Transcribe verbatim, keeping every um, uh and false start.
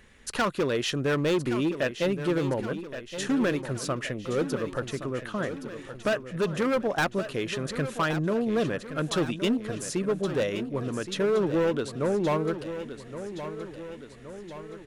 calculation, there may be, at any given moment, too many consumption goods of a particular kind, but the durable applications can find no limit until the inconceivable day when the material world is no longer